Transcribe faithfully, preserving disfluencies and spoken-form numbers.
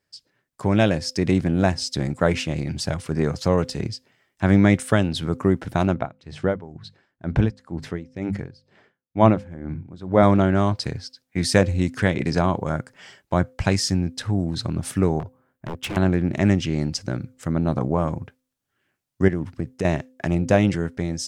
Cornelis did even less to ingratiate himself with the authorities, having made friends with a group of Anabaptist rebels and political free-thinkers, one of whom was a well-known artist who said he created his artwork by placing the tools on the floor and channeling energy into them from another world. Riddled with debt and in danger of being